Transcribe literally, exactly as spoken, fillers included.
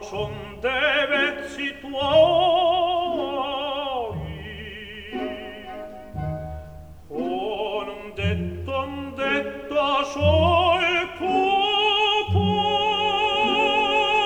Son dei vezzi tuoi, con un detto, un detto sol tuo.